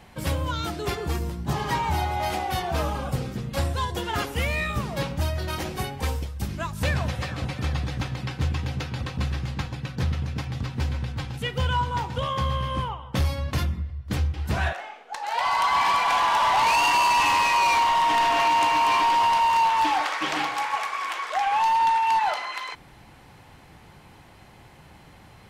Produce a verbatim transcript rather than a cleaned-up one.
Suado. Gol do Brasil! Brasil! Segura o London!